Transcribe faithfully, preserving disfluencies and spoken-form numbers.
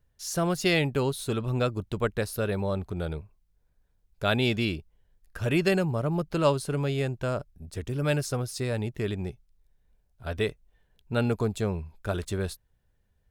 సమస్య ఏంటో సులభంగా గుర్తుపట్టేస్తారేమో అనుకున్నాను, కానీ ఇది ఖరీదైన మరమ్మతులు అవసరమయ్యేంత జటిలమైన సమస్యే అని తేలింది. అదే నన్ను కొంచెం కలచివేస్తోంది.